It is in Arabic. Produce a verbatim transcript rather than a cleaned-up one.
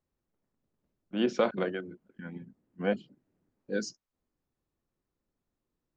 دي سهلة جدا يعني. ماشي. يس.